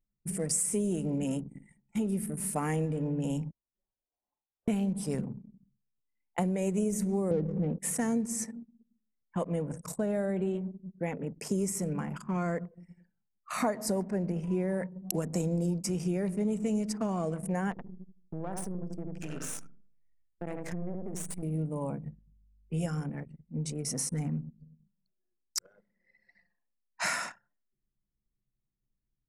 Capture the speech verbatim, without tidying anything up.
for seeing me. Thank you for finding me. Thank you. And may these words make sense, help me with clarity, grant me peace in my heart, hearts open to hear what they need to hear, if anything at all. If not, bless them with your peace. But I commit this to you, Lord. Be honored in Jesus' name.